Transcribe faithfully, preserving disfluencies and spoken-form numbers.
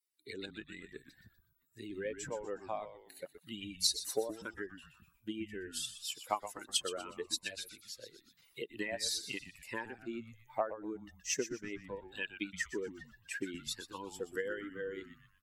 eliminated. The red-shouldered hawk needs four hundred meters circumference around its nesting site. It nests in canopied hardwood, sugar maple, and beechwood trees, and those are very, very